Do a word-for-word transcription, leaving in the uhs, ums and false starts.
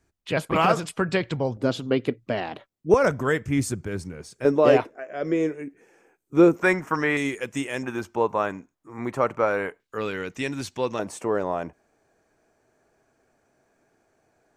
Just because it's predictable doesn't make it bad. What a great piece of business. And like, yeah. I mean, the thing for me at the end of this Bloodline, when we talked about it earlier, at the end of this Bloodline storyline,